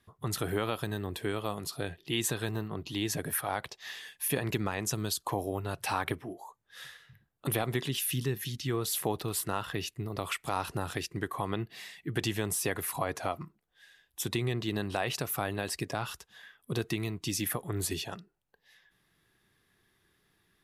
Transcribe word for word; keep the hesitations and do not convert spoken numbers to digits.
unsere Hörerinnen und Hörer, unsere Leserinnen und Leser gefragt für ein gemeinsames Corona-Tagebuch. Und wir haben wirklich viele Videos, Fotos, Nachrichten und auch Sprachnachrichten bekommen, über die wir uns sehr gefreut haben. Zu Dingen, die Ihnen leichter fallen als gedacht oder Dingen, die Sie verunsichern.